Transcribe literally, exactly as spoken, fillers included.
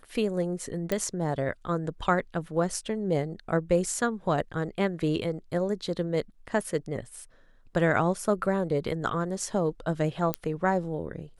feelings in this matter on the part of Western men are based somewhat on envy and illegitimate cussedness, but are also grounded in the honest hope of a healthy rivalry.